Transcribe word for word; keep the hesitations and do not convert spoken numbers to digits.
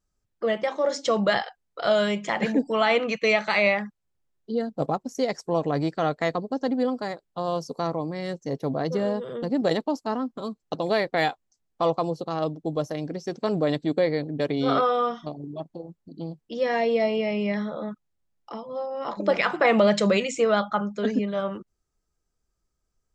Berarti aku harus coba eh, cari buku lain gitu ya Kak ya. Iya, gak apa-apa sih explore lagi. Kalau kayak kamu kan tadi bilang kayak eh, suka romance, ya coba aja. Mm-mm. Lagi banyak kok sekarang. Heeh. Atau enggak ya kayak kalau kamu suka buku bahasa Inggris itu kan banyak juga ya dari Heeh. eh, luar tuh. Mm-mm. Iya iya iya iya. Heeh. Oh, aku pakai Iya. aku pengen banget coba ini sih Welcome to Hyunam.